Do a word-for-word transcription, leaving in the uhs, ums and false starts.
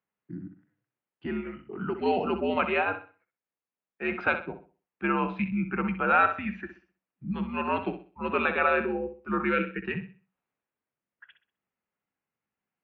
Que lo, lo puedo, lo puedo marear, exacto. Pero sí, pero mi patada sí se, no, no noto, no noto en la cara de, los de los rivales, ¿cachai?